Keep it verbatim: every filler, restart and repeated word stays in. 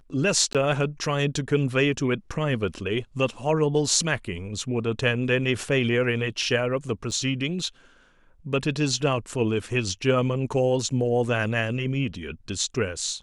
Lester had tried to convey to it privately that horrible smackings would attend any failure in its share of the proceedings, but it is doubtful if his German caused more than an immediate distress.